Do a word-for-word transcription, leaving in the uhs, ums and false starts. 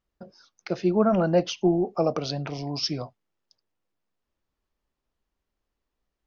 que figura en l'annex u a la present resolució.